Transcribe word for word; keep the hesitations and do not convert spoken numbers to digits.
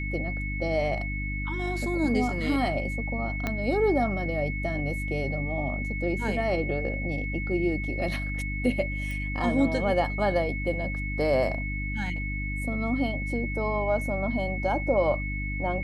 ってなくて、ああ、そうなんですね。はい、そこはあのヨルダンまでは行ったんですけれども、ちょっとイスラエルに行く勇気がなくて、はい、あのまだまだ行ってなくて、はい、その辺、中東はその辺と、あと